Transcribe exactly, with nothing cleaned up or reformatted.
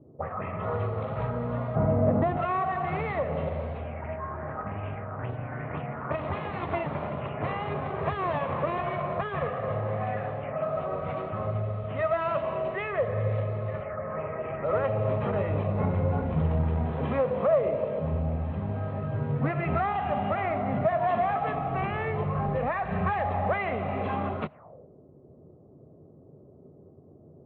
And then all in the ear. The name is King Time, Brian Curtis. Give our spirit the rest of the praise. And we'll praise. We'll be glad to praise. He said that everything that has breath, praise.